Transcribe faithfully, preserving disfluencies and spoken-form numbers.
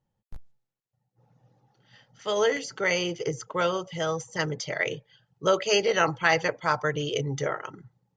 Fuller's grave is Grove Hill Cemetery, located on private property in Durham.